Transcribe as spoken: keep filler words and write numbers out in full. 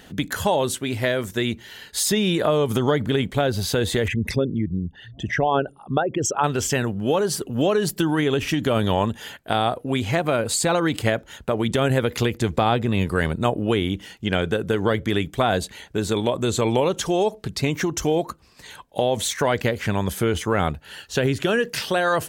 because we have the C E O of the Rugby League Players Association, Clint Newton, to try and make us understand what is what is the real issue going on. Uh, we have a salary cap, but we don't have a collective bargaining agreement. Not we, you know, the, the rugby league players. There's a lot. There's a lot of talk, potential talk, of strike action on the first round. So he's going to clarify